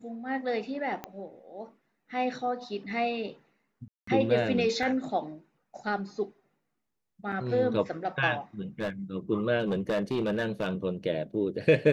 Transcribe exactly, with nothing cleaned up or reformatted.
คุ้มมากเลยที่แบบโอ้โหให้ข้อคิดให้ให้ definition ของความสุขมาเพิ่มสำหรับต่อเหมือนกันขอบคุณมากเหมือนกันที่มานั่งฟังคนแก่พูด